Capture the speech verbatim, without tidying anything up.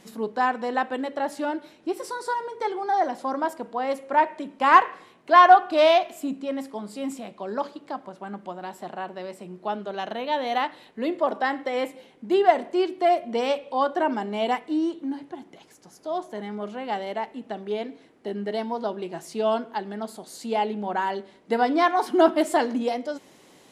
disfrutar de la penetración, y esas son solamente algunas de las formas que puedes practicar. Claro que si tienes conciencia ecológica, pues bueno, podrás cerrar de vez en cuando la regadera. Lo importante es divertirte de otra manera y no hay pretextos. Todos tenemos regadera y también tendremos la obligación, al menos social y moral, de bañarnos una vez al día. Entonces,